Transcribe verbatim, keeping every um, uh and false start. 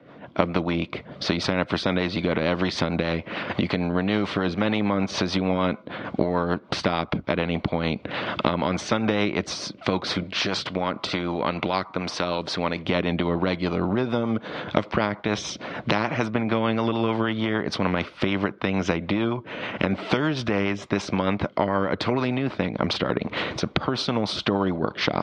of the week. So you sign up for Sundays, you go to every Sunday. You can renew for as many months as you want or stop at any point. Um, on Sunday, it's folks who just want to unblock themselves, who want to get into a regular rhythm of practice. That has been going a little over a year. It's one of my favorite things I do. And Thursdays this month are a totally new thing I'm starting. It's a personal story workshop.